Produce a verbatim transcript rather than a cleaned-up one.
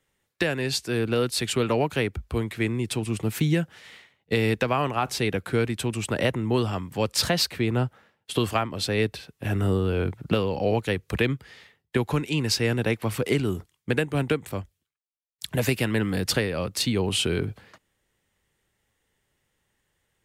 dernæst øh, lavet et seksuelt overgreb på en kvinde i to tusind og fire. Øh, der var jo en retssag, der kørte i to tusind og atten mod ham, hvor tres kvinder stod frem og sagde, at han havde øh, lavet overgreb på dem. Det var kun en af sagerne, der ikke var forældet. Men den blev han dømt for. Der fik han mellem tre og ti års øh,